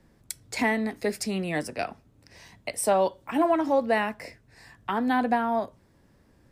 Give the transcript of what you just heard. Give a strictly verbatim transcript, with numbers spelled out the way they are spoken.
ten, fifteen years ago. So I don't want to hold back. I'm not about